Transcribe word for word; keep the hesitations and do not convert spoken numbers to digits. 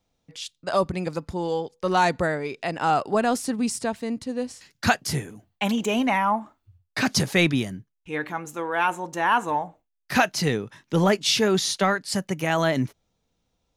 the opening of the pool, the library, and uh, what else did we stuff into this? Cut to. Any day now. Cut to Fabian. Here comes the razzle-dazzle. Cut to. The light show starts at the gala and